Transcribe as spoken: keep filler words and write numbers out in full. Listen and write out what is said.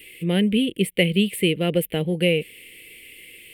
ایمان بھی اس تحریک سے وابستہ ہو گئے۔